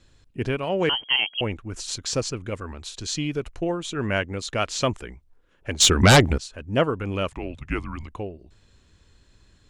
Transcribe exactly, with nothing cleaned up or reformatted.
It had always been a point with successive governments to see that poor Sir Magnus got something, and Sir Magnus had never been left altogether in the cold.